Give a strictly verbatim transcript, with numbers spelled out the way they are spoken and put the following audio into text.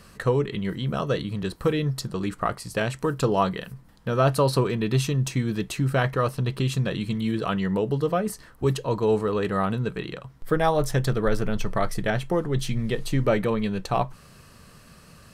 code in your email that you can just put into the Leaf Proxies dashboard to log in. Now that's also in addition to the two-factor authentication that you can use on your mobile device, which I'll go over later on in the video. For now, let's head to the residential proxy dashboard, which you can get to by going in the top